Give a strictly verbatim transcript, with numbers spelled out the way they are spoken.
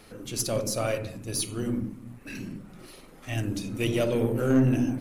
just outside this room. And the yellow urn